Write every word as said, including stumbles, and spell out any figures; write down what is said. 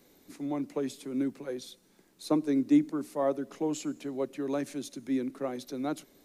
from one place to a new place, something deeper, farther, closer to what your life is to be in Christ. And that's